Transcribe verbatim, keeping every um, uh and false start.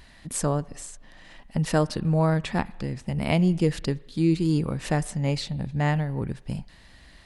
saw this and felt it more attractive than any gift of beauty or fascination of manner would have been.